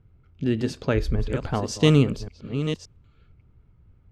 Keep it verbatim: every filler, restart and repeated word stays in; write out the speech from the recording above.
the displacement of Palestinians.